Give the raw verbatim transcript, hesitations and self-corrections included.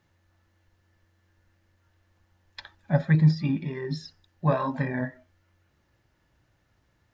Our frequency is, well, there.